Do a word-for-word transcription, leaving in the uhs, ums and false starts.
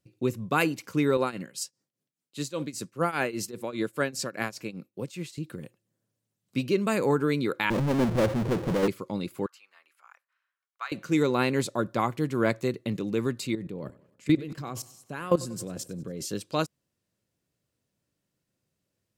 with Bite clear aligners. Just don't be surprised if all your friends start asking, what's your secret? Begin by ordering your at-home impression kit today for only fourteen ninety-five. Bite clear aligners are doctor-directed and delivered to your door. Treatment costs thousands less than braces, plus